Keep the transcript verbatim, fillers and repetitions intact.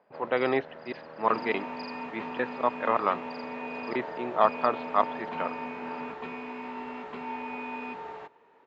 Protagonist is Morgaine, Mistress of Avalon, who is King Arthur's half-sister.